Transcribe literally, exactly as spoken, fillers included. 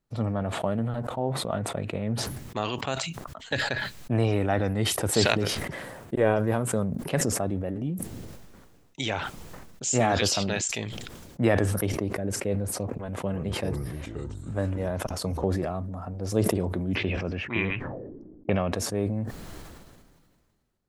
So mit meiner Freundin halt drauf, so ein, zwei Games. Mario Party? Nee, leider nicht, tatsächlich. Schade. Ja, wir haben so ein... Kennst du Stardew Valley? Ja, das ist ja, ein richtig haben, nice Game. Ja, das ist ein richtig geiles Game, das zocken meine Freundin und ich halt, wenn wir einfach so einen cozy Abend machen. Das ist richtig auch gemütlich, aber das Spiel. Mhm. Genau, deswegen